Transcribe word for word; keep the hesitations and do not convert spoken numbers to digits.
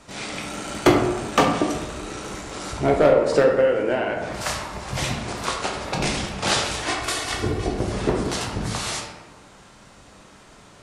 I thought it would start better than that.